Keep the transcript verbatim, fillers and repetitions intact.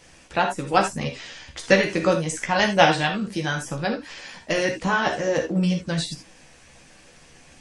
pracy własnej cztery tygodnie z kalendarzem finansowym, ta umiejętność